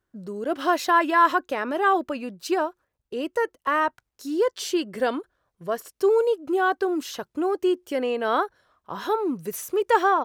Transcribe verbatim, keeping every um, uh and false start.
दूरभाषायाः क्यामरा उपयुज्य एतत् आप् कियत् शीघ्रं वस्तूनि ज्ञातुं शक्नोतीत्यनेन अहं विस्मितः।